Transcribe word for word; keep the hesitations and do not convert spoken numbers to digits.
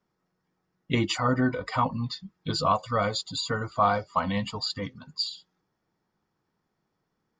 A chartered accountant is authorized to certify financial statements.